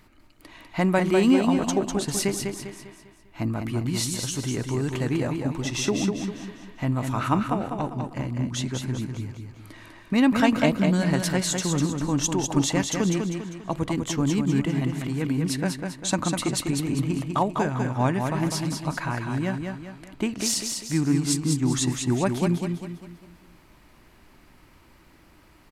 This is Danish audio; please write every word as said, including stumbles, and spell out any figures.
Han var længe om at tro på sig selv. Han var pianist og studerede både klaver og komposition. Han var fra Hamburg og ud af en musikerfamilie. Men omkring atten halvtreds tog han ud på en stor koncertturné, og på den turné mødte han flere mennesker, som kom til at spille en helt afgørende rolle for hans liv og karriere. Dels violinisten Josef Joachim,